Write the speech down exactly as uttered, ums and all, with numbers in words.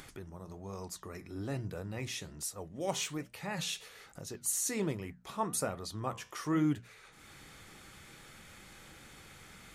been one of the world's great lender nations, awash with cash as it seemingly pumps out as much crude